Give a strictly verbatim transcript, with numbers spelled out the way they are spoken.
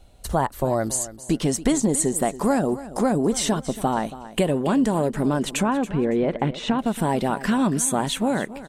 platforms. Because businesses that grow, grow with Shopify. Get a one dollar per month trial period at shopify dot com slash work.